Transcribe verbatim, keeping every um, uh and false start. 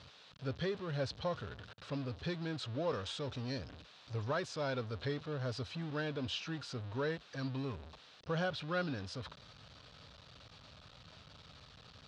The paper has puckered from the pigment's water soaking in. The right side of the paper has a few random streaks of gray and blue, perhaps remnants of